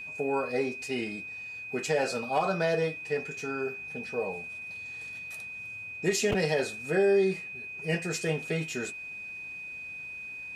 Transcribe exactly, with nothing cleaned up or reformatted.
four A T, which has an automatic temperature control. This unit has very interesting features.